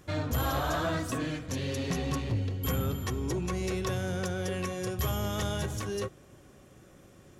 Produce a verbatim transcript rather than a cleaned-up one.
वास्ते प्रभु मिलन वास्ते।